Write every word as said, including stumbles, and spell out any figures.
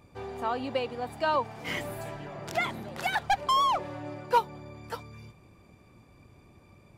It's all you, baby. Let's go. Yes! Yes! Yes! Go! Go!